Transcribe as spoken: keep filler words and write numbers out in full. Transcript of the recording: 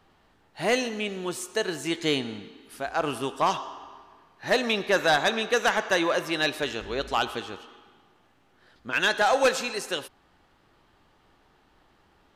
هل من مسترزق فأرزقه، هل من كذا هل من كذا حتى يؤذن الفجر ويطلع الفجر. معناتها أول شيء الاستغفار.